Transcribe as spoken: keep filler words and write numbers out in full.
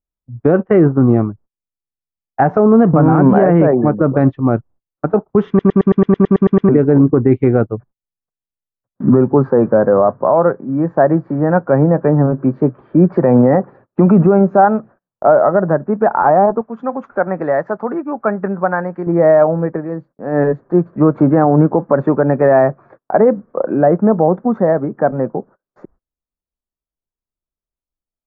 व्यर्थ है इस दुनिया में, ऐसा उन्होंने बना हम्म दिया है ऐसा एक ही मतलब बस। बेंचमार्क। मतलब खुश नहीं अगर इनको देखेगा तो। बिल्कुल सही कह रहे हो आप। और ये सारी चीजें ना कहीं ना कहीं हमें पीछे खींच रही हैं, क्योंकि जो इंसान अ, अगर धरती पे आया है तो कुछ ना कुछ करने के लिए आया है। ऐसा थोड़ी है कि वो कंटेंट बनाने के लिए आया है, वो मटेरियलिस्टिक जो चीजें हैं उन्हीं को परस्यू करने के लिए आया है। अरे लाइफ में बहुत कुछ है अभी करने को।